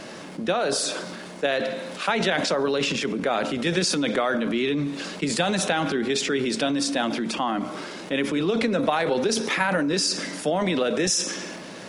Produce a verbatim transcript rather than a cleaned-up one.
does that hijacks our relationship with God. He did this in the Garden of Eden. He's done this down through history. He's done this down through time. And if we look in the Bible, this pattern, this formula, this